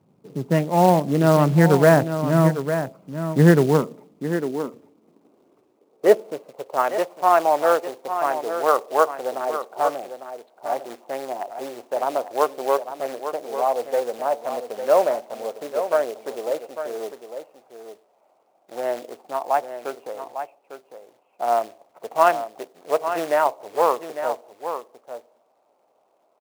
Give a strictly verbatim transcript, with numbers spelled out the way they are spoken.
You think, oh, you know, I'm here to rest. No, I'm here to rest. No, you're here to work. You're here to work. This is the time. This time on earth is the time to work. Work for the night is coming. Right? We sing that. Jesus said, I must work to work. The same that sent me while the day, the night cometh, and no man can work. He's referring to the tribulation period when it's not like the church age. Um, the time, what to do now is to work, because